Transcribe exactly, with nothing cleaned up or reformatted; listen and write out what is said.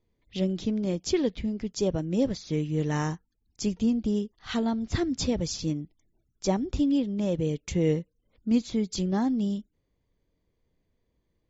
랑킴네 찔러 튕규 제바 매바 쇠유라 직딘디 할람 참 체바신 잠팅일 네베 트르 미츠 징나니